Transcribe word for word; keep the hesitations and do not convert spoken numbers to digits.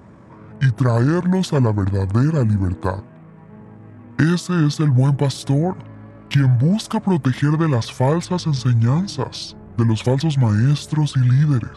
y traerlos a la verdadera libertad. Ese es el buen pastor, quien busca proteger de las falsas enseñanzas, de los falsos maestros y líderes.